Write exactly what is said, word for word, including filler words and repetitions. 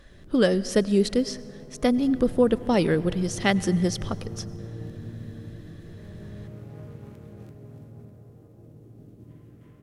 "Hullo," said Eustace, standing before the fire with his hands in his pockets.